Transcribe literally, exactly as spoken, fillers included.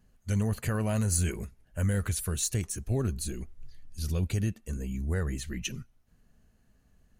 The North Carolina Zoo, America's first state-supported zoo, is located in the Uwharries region.